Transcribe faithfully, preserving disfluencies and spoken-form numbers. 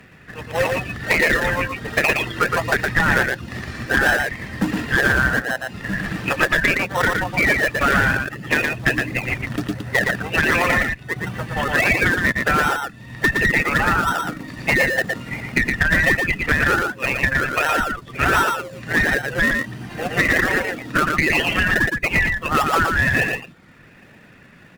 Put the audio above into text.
los mecanismos responsables para